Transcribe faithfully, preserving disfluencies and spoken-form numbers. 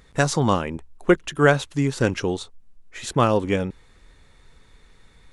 Facile mind, quick to grasp the essentials. She smiled again.